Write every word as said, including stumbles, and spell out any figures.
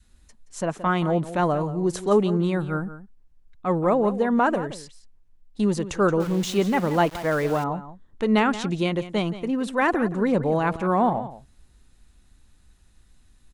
said a fine old fellow who was floating near her. A row of their mothers. He was a turtle whom she had never liked very well, but now she began to think that he was rather agreeable after all.